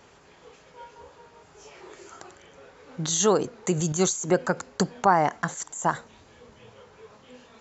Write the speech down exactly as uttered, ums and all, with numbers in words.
джой ты ведешь себя как тупая овца